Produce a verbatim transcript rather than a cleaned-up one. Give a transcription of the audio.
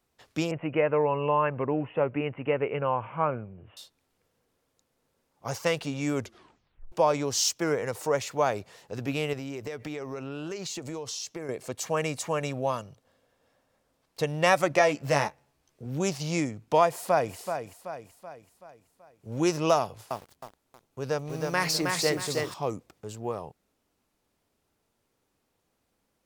being together online, but also being together in our homes. I thank you, you would, by your Spirit in a fresh way, at the beginning of the year, there'd be a release of your Spirit for twenty twenty-one to navigate that with you by faith, faith, faith, faith, faith, faith, with love, with a, with a massive, massive sense of hope as well.